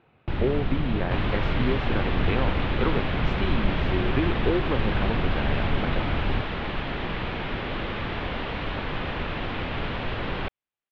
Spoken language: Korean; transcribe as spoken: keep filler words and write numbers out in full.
overses라는 건데요. 여러분, seize를 over해 가는 거잖아요. 맞죠?